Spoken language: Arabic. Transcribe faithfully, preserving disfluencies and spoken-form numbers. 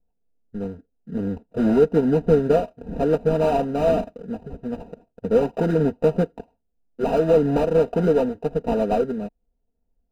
من من قوته الموسم ده خلى نوعا ما نحس نفسه هو كل متفق لأول مرة كل بقى متفق على لعيب